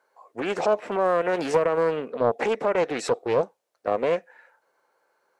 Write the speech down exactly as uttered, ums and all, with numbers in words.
리드 허프먼은 이 사람은 뭐 페이팔에도 있었고요. 그 다음에